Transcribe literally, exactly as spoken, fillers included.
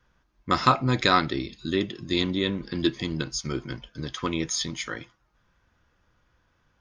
Mahatma Gandhi led the Indian independence movement in the twentieth century.